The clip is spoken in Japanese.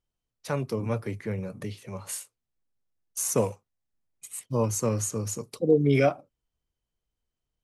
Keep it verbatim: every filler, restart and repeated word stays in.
ちゃんとうまくいくようになってきてます。そう。そうそうそうそう、とろみが。